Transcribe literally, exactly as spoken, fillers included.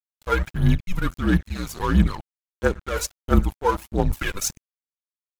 time period, even if their ideas are, you know, at best kind of a far-flung fantasy.